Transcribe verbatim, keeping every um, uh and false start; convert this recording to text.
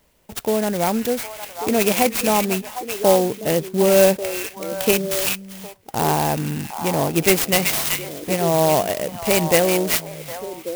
what's going on around us. You know, your head's normally full of work, kids, um, you know, your business, you know, paying bills.